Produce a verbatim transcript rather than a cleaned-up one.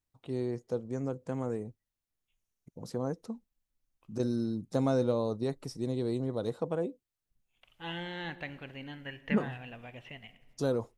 que estar viendo el tema de, ¿cómo se llama esto? Del tema de los días que se tiene que pedir mi pareja para ir. Ah, están coordinando el tema de las vacaciones. Claro,